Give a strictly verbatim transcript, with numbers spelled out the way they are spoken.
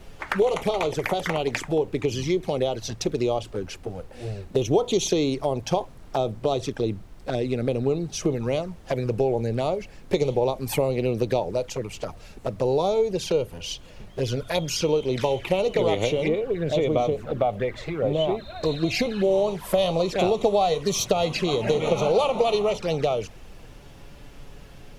Water polo is a fascinating sport because, as you point out, it's a tip of the iceberg sport. Mm. There's what you see on top of basically, uh, you know, men and women swimming around, having the ball on their nose, picking the ball up and throwing it into the goal, that sort of stuff. But below the surface, there's an absolutely volcanic eruption. Yeah, we can see above, above decks here. Now, we should warn families to look away at this stage here because a lot of bloody wrestling goes.